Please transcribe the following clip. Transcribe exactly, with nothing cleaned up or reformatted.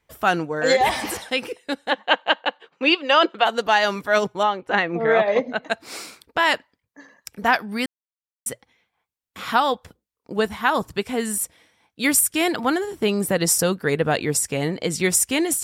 fun word. Yeah. It's like we've known about the biome for a long time, girl. Right. But that really does help with health because your skin, one of the things that is so great about your skin is your skin is